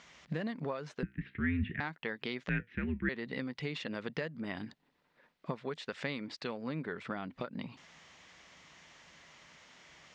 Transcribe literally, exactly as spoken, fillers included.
Then it was that the strange actor gave that celebrated imitation of a dead man, of which the fame still lingers round Putney.